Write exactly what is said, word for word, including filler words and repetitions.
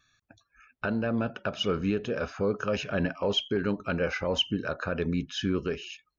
Andermatt absolvierte erfolgreich eine Ausbildung an der Schauspielakademie Zürich.